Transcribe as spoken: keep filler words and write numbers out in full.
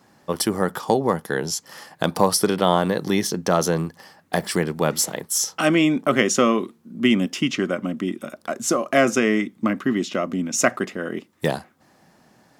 to her coworkers and posted it on at least a dozen X-rated websites. I mean, okay, so being a teacher, that might be... Uh, so as a my previous job, being a secretary... Yeah.